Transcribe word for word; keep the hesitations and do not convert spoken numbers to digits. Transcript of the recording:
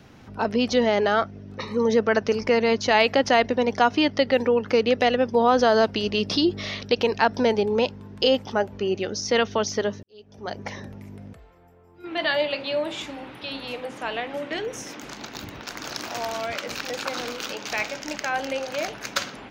अभी जो है ना मुझे बड़ा दिल कर रहा है चाय का। चाय पे मैंने काफ़ी हद तक कंट्रोल कर लिया। पहले मैं बहुत ज़्यादा पी रही थी, लेकिन अब मैं दिन में एक मग पी रही हूँ, सिर्फ और सिर्फ एक मग। बनाने लगी हूँ शूप के ये मसाला नूडल्स, और इसमें से हम एक पैकेट निकाल लेंगे।